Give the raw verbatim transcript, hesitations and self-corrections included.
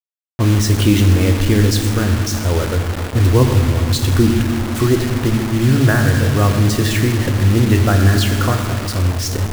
On this occasion they appeared as friends, however, and welcome ones to boot, for it had been mere matter that Robin's history had been ended by Master Carfax on this day.